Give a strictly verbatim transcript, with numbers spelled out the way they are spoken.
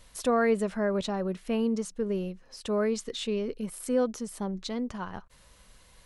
Stories of her which I would fain disbelieve, stories that she is sealed to some Gentile.